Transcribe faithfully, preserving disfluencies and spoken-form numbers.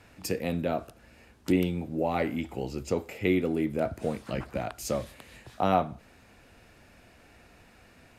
to end up being y equals. It's okay to leave that point like that. So um,